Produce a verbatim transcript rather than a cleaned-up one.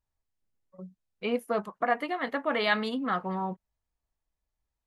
Y fue p- prácticamente por ella misma, como